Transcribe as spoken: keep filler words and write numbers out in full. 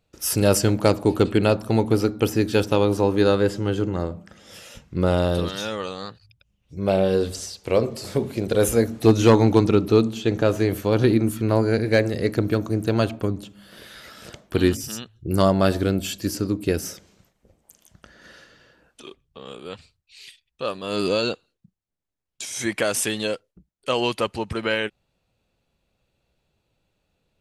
sonhassem um bocado com o campeonato, com uma coisa que parecia que já estava resolvida à décima jornada. Também Mas, é verdade. mas pronto, o que interessa é que todos jogam contra todos, em casa e em fora, e no final ganha, é campeão quem tem mais pontos. Por isso, Uhum. não há mais grande justiça do que essa. Tô a ver. Pá, mas olha, fica assim a, a luta pelo primeiro